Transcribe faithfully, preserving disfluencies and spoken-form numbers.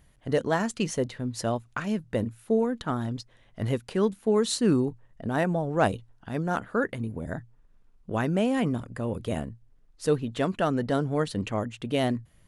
and at last he said to himself, "I have been four times and have killed four Sioux, and I am all right. I am not hurt anywhere. Why may I not go again?" So he jumped on the dun horse and charged again.